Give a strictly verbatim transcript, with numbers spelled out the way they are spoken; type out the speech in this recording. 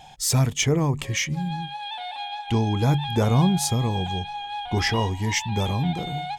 سر چرا کشی؟ دولت در آن سرا و گشایش در آن در است.